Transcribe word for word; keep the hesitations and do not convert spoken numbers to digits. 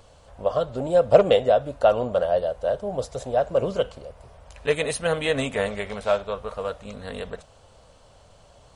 वहां दुनिया भर में जब भी कानून बनाया जाता है तो वो मुस्तस्नियात मरहूज रखी जाती है। लेकिन इसमें हम ये नहीं कहेंगे कि मिसाल के तौर पर खवातीन हैं या बच्चे